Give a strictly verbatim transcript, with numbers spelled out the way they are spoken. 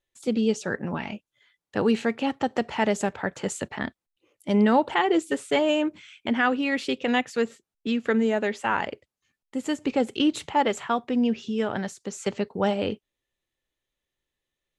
to be a certain way, but we forget that the pet is a participant, and no pet is the same in how he or she connects with you from the other side. This is because each pet is helping you heal in a specific way.